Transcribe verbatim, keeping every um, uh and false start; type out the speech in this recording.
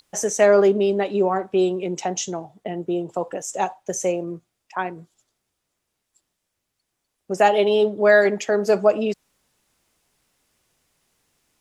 necessarily mean that you aren't being intentional and being focused at the same time. Was that anywhere in terms of what you